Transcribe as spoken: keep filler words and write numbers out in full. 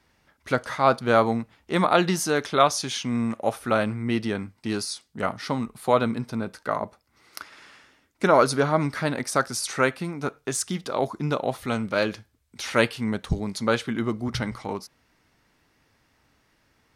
Plakatwerbung, eben all diese klassischen Offline-Medien, die es ja schon vor dem Internet gab. Genau, also wir haben kein exaktes Tracking. Es gibt auch in der Offline-Welt Tracking-Methoden, zum Beispiel über Gutscheincodes.